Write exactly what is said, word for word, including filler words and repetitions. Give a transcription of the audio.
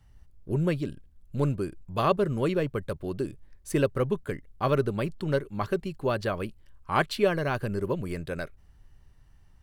உண்மையில், முன்பு பாபர் நோய்வாய்ப்பட்டபோது, சில பிரபுக்கள் அவரது மைத்துனர் மகதி க்வாஜாவை ஆட்சியாளராக நிறுவ முயன்றனர்.